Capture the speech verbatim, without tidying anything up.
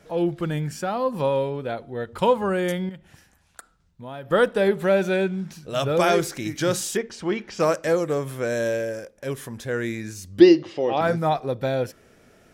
opening salvo that we're covering my birthday present. Lebowski, just six weeks out of uh, out from Terry's big fortieth. I'm not Lebowski.